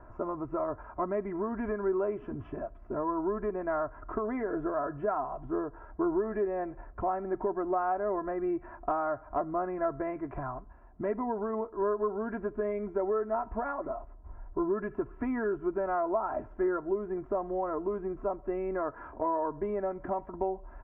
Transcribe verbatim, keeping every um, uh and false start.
Some of us are, are maybe rooted in relationships, or we're rooted in our careers or our jobs, or we're rooted in climbing the corporate ladder, or maybe our, our money in our bank account. Maybe we're, we're, we're rooted to things that we're not proud of. We're rooted to fears within our lives, fear of losing someone or losing something or, or, or being uncomfortable.